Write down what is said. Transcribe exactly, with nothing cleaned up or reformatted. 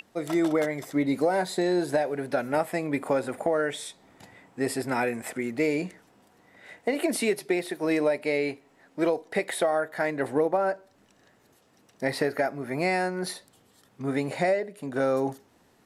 Of you wearing three D glasses, that would have done nothing because, of course, this is not in three D. And you can see it's basically like a little Pixar kind of robot. Like I said, it's got moving hands, moving head, can go